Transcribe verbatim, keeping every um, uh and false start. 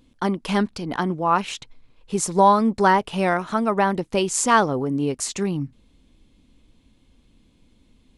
unkempt and unwashed. His long black hair hung around a face sallow in the extreme.